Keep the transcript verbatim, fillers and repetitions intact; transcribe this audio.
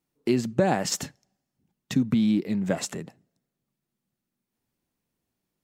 is best to be invested.